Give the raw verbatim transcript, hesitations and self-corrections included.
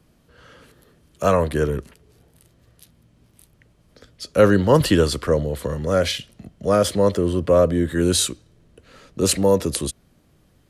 I don't get it. So every month he does a promo for him. Last last month it was with Bob Uecker. This this month it's with